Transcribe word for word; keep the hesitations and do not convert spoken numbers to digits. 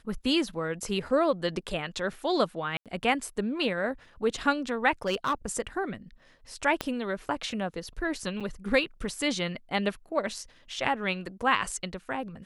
With these words he hurled the decanter full of wine against the mirror which hung directly opposite Hermann, striking the reflection of his person with great precision and, of course, shattering the glass into fragments.